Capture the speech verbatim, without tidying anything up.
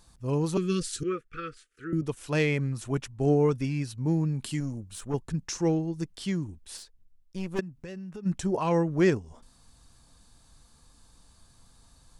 Those of us who have passed through the flames which bore these moon cubes will control the cubes, even bend them to our will.